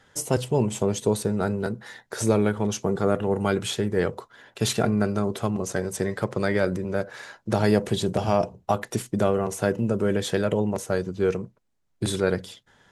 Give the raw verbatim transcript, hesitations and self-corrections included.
Saçma olmuş sonuçta, o senin annen, kızlarla konuşman kadar normal bir şey de yok. Keşke annenden utanmasaydın, senin kapına geldiğinde daha yapıcı, daha aktif bir davransaydın da böyle şeyler olmasaydı diyorum üzülerek.